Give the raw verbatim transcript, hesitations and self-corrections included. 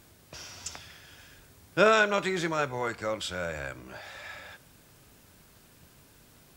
I'm not easy, my boy, can't say I am.